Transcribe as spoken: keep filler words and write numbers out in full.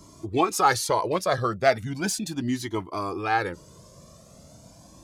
once I saw, once I heard that, if you listen to the music of uh, Aladdin,